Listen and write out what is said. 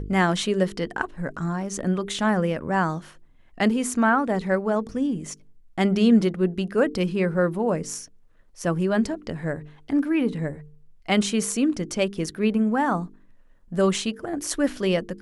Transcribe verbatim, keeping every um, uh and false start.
Now she lifted up her eyes and looked shyly at Ralph, and he smiled at her well pleased, and deemed it would be good to hear her voice. So he went up to her and greeted her, and she seemed to take his greeting well, though she glanced swiftly at the